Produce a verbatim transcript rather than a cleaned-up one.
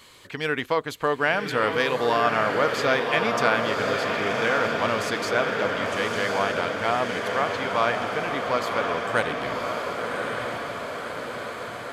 Community focus programs are available on our website anytime. You can listen to it there at ten sixty-seven W J J Y dot com, and it's brought to you by Infinity Plus Federal Credit Union.